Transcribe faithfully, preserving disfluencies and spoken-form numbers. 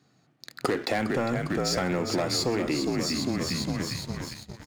Cryptantha cyanoblastoides.